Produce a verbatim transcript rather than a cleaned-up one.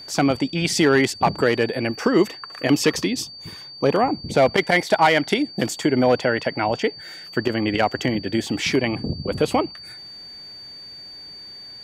some of the E-series upgraded and improved M sixties later on. So big thanks to I M T, Institute of Military Technology, for giving me the opportunity to do some shooting with this one.